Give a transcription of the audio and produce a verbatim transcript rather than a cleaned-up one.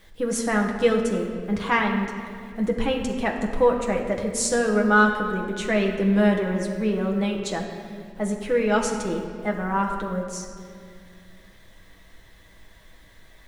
He was found guilty and hanged, and the painter kept the portrait that had so remarkably betrayed the murderer's real nature as a curiosity ever afterwards.